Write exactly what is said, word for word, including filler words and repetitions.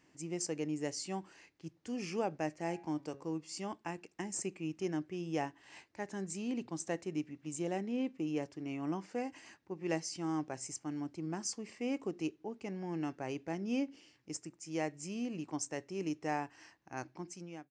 diverses organisations qui toujours bataille contre corruption et insécurité dans le pays. Qu'attendit, il constaté depuis plusieurs années, le pays a tourné en l'enfer, population pas suspend monter masse fait côté aucun monde n'a pas épargné. Et Stricti a dit, il constaté l'État a continué à